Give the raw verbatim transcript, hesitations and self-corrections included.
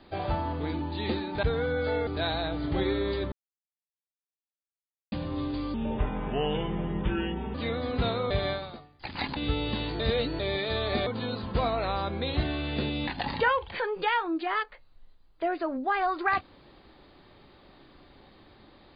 quenches the thirst as with wondering, you know, just what I mean. Don't come down, Jack. There's a wild rat.